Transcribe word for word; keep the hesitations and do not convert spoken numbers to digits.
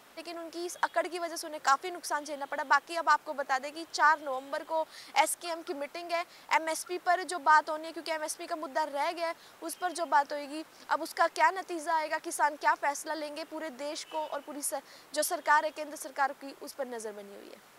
लेकिन उनकी इस अकड़ की वजह से उन्हें काफ़ी नुकसान झेलना पड़ा। बाकी अब आपको बता दें कि चार नवंबर को एसकेएम की मीटिंग है, एमएसपी पर जो बात होनी है, क्योंकि एमएसपी का मुद्दा रह गया है, उस पर जो बात होगी, अब उसका क्या नतीजा आएगा, किसान क्या फैसला लेंगे, पूरे देश को और पूरी सर, जो सरकार है केंद्र सरकार की, उस पर नज़र बनी हुई है।